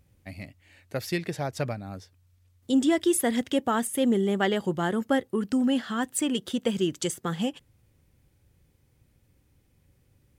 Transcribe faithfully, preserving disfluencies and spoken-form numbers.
हैं। तफसील के साथ शबानाज। इंडिया की सरहद के पास से मिलने वाले गुब्बारों पर उर्दू में हाथ से लिखी तहरीर चस्पा है।